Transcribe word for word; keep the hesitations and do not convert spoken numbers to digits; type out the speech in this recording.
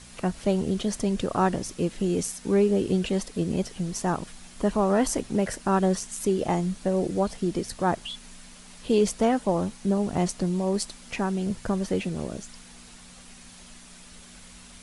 a thing interesting to others if he is really interested in it himself. The thoracic makes others see and feel what he describes. He is therefore known as the most charming conversationalist.